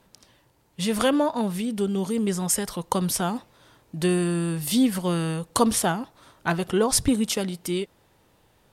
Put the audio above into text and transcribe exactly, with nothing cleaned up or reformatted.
J'ai vraiment envie d'honorer mes ancêtres comme ça, de vivre comme ça, avec leur spiritualité.